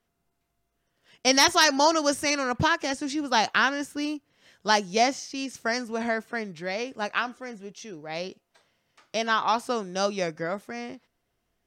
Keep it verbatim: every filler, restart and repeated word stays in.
And that's why Mona was saying on a podcast, so she was like, honestly, like, yes, she's friends with her friend Dre. Like, I'm friends with you, right? And I also know your girlfriend.